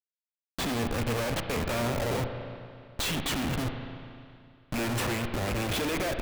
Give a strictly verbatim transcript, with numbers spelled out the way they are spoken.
Sådan et, at det verdensdag, der er over ti tusind gluten-free burgere. Hvis jeg lægger